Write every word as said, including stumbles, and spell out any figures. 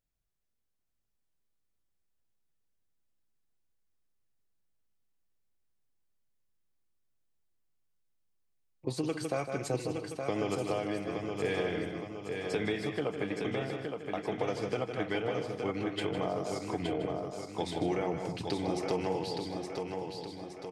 Justo es lo que estaba pensando cuando lo estaba viendo. Eh, se me hizo que la película, a comparación de la primera, fue mucho más como oscura, un poquito más tonos,